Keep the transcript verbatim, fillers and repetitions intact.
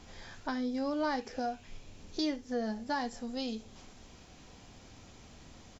And you like it that way.